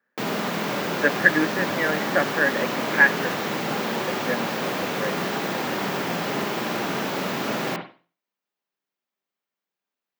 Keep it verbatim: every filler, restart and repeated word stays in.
The producers nearly suffered a catastrophe victims of the bridge.